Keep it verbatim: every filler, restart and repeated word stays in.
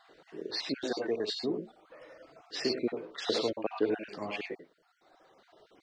Euh, si vous avez des ressources, c'est que, que ce soit en partenaire étranger,